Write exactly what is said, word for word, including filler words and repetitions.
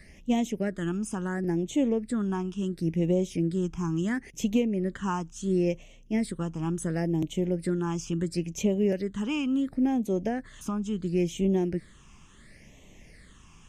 야슈가 다람살라 낭출롭종 낭켄기 베베 슌기 당야 지게미는 카지 야슈가 다람살라 낭출롭종 나 심부지 체고요리 다레니 쿠난조다 선주디게 슈남